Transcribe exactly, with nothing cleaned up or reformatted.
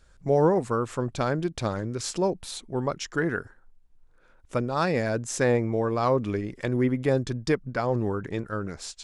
Moreover, from time to time the slopes were much greater. The naiad sang more loudly, and we began to dip downward in earnest.